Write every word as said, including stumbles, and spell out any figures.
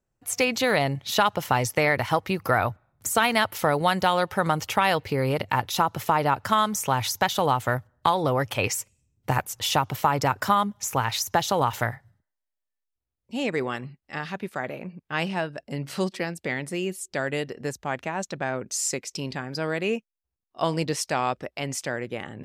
stage you're in, Shopify's there to help you grow. Sign up for a one dollar per month trial period at shopify.com slash special offer, all lowercase. That's shopify.com slash special offer. Hey, everyone. Uh, happy Friday. I have, in full transparency, started this podcast about sixteen times already, only to stop and start again.